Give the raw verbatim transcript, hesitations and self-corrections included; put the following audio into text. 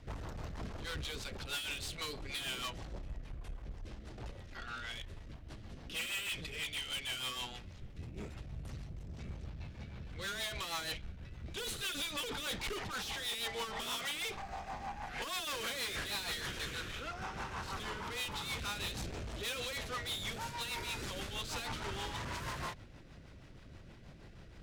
You're just a cloud of smoke now. Alright. Continue now. Where am I? This doesn't look like Cooper Street anymore, Mommy! Whoa, hey, get out of here, Ticker. Stupid jihadist. Get away from me, you flaming homosexual.